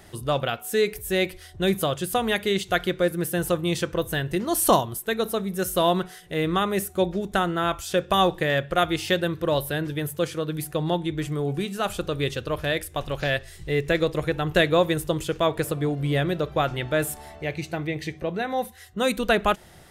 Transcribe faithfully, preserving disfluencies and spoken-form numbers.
Dobra, cyk, cyk. No i co, czy są jakieś takie powiedzmy sensowniejsze procenty? No są, z tego co widzę są. Yy, mamy z koguta na przepałkę prawie siedem procent, więc to środowisko moglibyśmy ubić. Zawsze to wiecie, trochę expa, trochę yy, tego, trochę tamtego, więc tą przepałkę sobie ubijemy dokładnie, bez jakichś tam większych problemów. No i tutaj patrz...